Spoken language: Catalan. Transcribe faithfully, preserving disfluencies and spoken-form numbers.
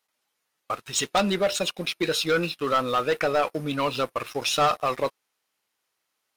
Participà en diverses conspiracions durant la Dècada Ominosa per forçar el retorn.